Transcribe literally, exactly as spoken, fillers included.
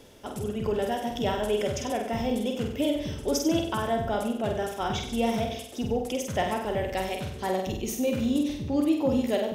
अब उर्वी को लगा था कि आरव एक अच्छा लड़का है, लेकिन फिर उसने आरव का भी पर्दाफाश किया है कि वो किस तरह का लड़का है। हालांकि इसमें भी पूर्वी को ही गलत